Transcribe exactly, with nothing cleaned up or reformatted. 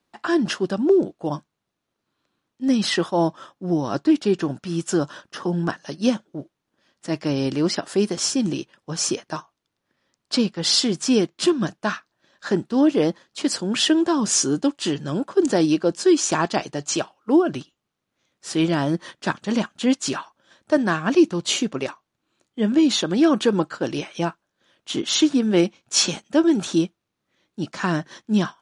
暗处的目光。那时候我对这种逼仄充满了厌恶。在给刘小飞的信里，我写道：这个世界这么大，很多人却从生到死都只能困在一个最狭窄的角落里。虽然长着两只脚，但哪里都去不了。人为什么要这么可怜呀？只是因为钱的问题？你看鸟